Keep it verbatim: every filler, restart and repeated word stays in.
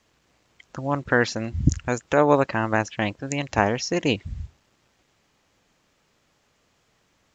The one person has double the combat strength of the entire city.